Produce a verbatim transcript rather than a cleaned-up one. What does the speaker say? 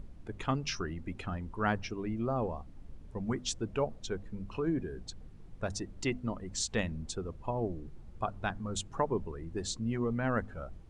The country became gradually lower, from which the doctor concluded that it did not extend to the pole, but that most probably this new America